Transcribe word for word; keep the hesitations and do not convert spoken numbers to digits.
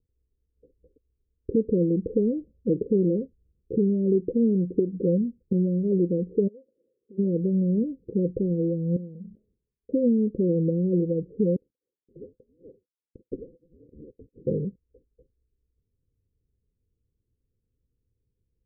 Kitelo tye otelo kingali ten kidgum inyango alip acel mia abongwen ki apar i angwen kingai telo inyango alip acel